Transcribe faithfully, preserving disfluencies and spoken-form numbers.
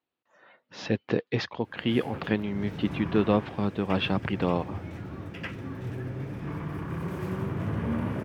Cette escroquerie entraîne une multitude d'offres de rachat à prix d'or.